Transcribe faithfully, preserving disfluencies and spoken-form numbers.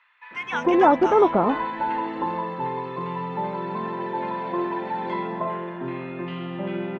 ここに開けたのか？